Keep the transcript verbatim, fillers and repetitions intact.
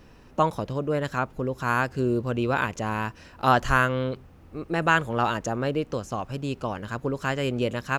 ต้องขอโทษด้วยนะครับคุณลูกค้าคือพอดีว่าอาจจะเอ่อทางแม่บ้านของเราอาจจะไม่ได้ตรวจสอบให้ดีก่อนนะครับคุณลูกค้าใจเย็นๆนะครับ